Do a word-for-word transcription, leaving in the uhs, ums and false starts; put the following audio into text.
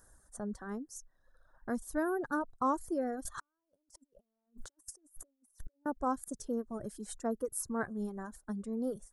sometimes, are thrown up off the earth high into the air, just as things spring up off the table if you strike it smartly enough underneath.